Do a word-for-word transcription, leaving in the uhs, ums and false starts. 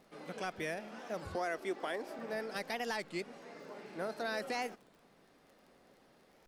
The club, yeah, for a few pints. Then I kind of like it. You know, so I said